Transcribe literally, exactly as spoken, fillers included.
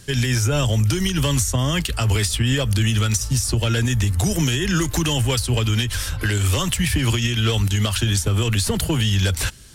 Les arts en deux mille vingt-cinq, à Bressuire. deux mille vingt-six sera l'année des gourmets. Le coup d'envoi sera donné le vingt-huit février lors du marché des saveurs du centre-ville.